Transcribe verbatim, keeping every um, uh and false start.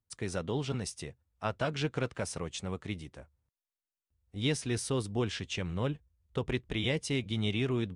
задолженности, а также краткосрочного кредита. Если эс о эс больше, чем ноль, то предприятие генерирует